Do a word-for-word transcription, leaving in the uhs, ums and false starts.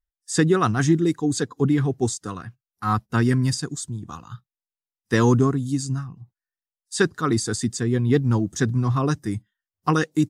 Seděla na židli kousek od jeho postele a tajemně se usmívala. Theodor ji znal. Setkali se sice jen jednou před mnoha lety, ale i